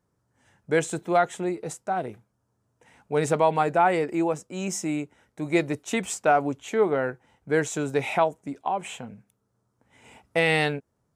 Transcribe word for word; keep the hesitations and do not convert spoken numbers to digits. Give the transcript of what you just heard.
versus to actually study. When it's about my diet, it was easy to get the cheap stuff with sugar versus the healthy option. And